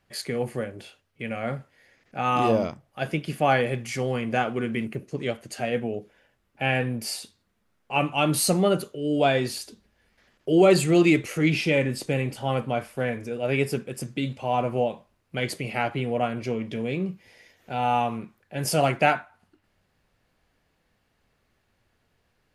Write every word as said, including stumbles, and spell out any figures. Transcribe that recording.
ex-girlfriend, you know? Um, Yeah. I think if I had joined, that would have been completely off the table. And I'm I'm someone that's always always really appreciated spending time with my friends. I think it's a it's a big part of what makes me happy and what I enjoy doing. Um, and so like that